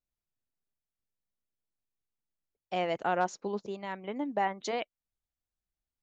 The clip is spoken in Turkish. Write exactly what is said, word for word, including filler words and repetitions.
Evet, Aras Bulut İynemli'nin bence